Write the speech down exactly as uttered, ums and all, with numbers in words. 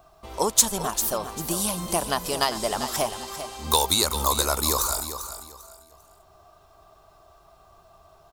ocho de marzo, Día Internacional de la Mujer. Gobierno de La Rioja.